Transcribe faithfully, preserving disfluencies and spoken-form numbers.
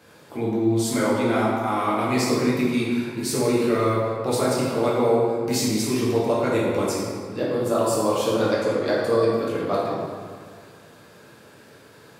klubu Sme rodina a namiesto kritiky svojich poslaneckých kolegov by si vyslúžil potlapkanie po pleci. Ďakujem za rozhovor, šéf-redaktor Aktuality Petr Bartol.